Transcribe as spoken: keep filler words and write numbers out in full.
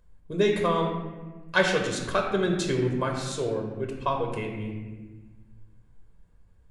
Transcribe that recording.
When they come, I shall just cut them in two with my sword which Papa gave me.